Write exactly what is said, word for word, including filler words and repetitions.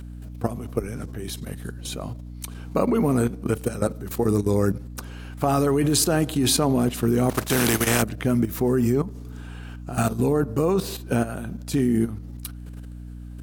probably put in a pacemaker. So, but we want to lift that up before the Lord. Father, we just thank you so much for the opportunity we have to come before you. Uh, Lord, both uh, to